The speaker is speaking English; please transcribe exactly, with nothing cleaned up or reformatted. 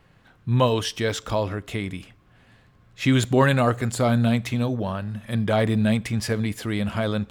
Most just call her Katie. She was born in Arkansas in nineteen oh one and died in nineteen seventy-three in Highland